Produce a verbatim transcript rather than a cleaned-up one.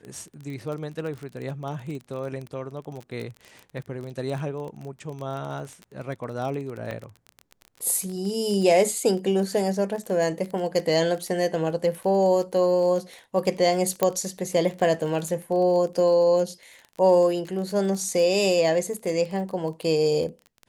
es, visualmente lo disfrutarías más y todo el entorno como que experimentarías algo mucho más recordable y duradero. Sí, y a veces incluso en esos restaurantes como que te dan la opción de tomarte fotos o que te dan spots especiales para tomarse fotos o incluso, no sé, a veces te dejan como que